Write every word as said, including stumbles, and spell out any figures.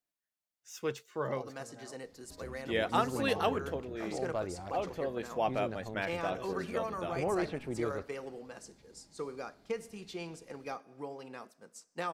Switch Pro. All the messages in it to display random. Yeah, honestly, I would totally, I would totally swap out my Smash Dock. And over here on our right side, there are available messages. So we've got kids teachings and we got rolling announcements. Now,